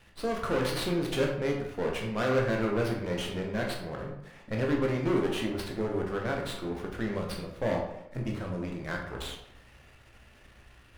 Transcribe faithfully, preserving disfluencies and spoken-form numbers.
So of course, as soon as Jeff made the fortune, Myra had her resignation in next morning, and everybody knew that she was to go to a dramatic school for three months in the fall and become a leading actress.